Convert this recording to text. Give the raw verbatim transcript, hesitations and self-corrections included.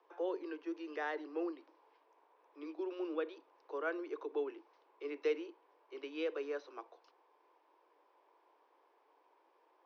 ko ino jogi ngaari mawndi ni nguru mun waɗi ko ranwi e ko ɓowli ende dari ende yeeɓa yeeso makko.